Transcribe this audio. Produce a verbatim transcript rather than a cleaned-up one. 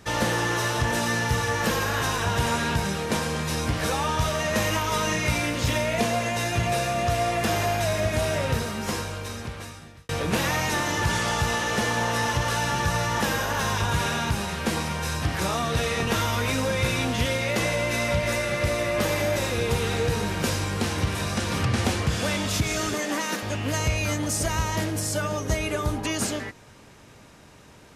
Play inside so they don't disappear.